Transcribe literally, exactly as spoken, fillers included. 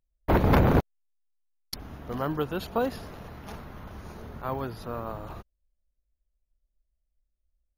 Remember this place? I was, uh...